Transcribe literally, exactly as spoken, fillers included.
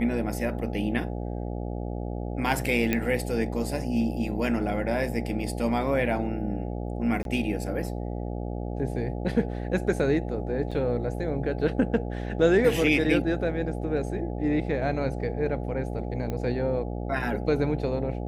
demasiada proteína, más que el resto de cosas, y, y bueno, la verdad es de que mi estómago era un, un martirio, ¿sabes? Sí, sí, es pesadito, de hecho, lastima un cacho. Lo digo porque sí, yo, sí. yo también estuve así, y dije, ah, no, es que era por esto al final, o sea, yo, claro. después de mucho dolor.